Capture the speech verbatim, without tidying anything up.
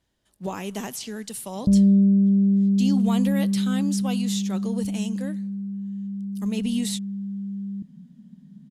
why that's your default? Do you wonder at times why you struggle with anger? Or maybe you